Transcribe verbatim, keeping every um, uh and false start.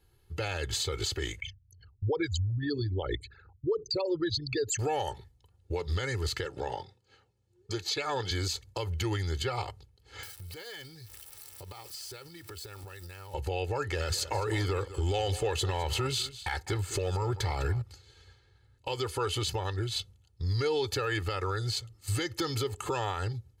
badge, so to speak. What it's really like. What television gets wrong. What many of us get wrong. The challenges of doing the job. Then, about seventy percent right now of all of our guests are either law enforcement officers, active, former, retired, other first responders, military veterans, victims of crime,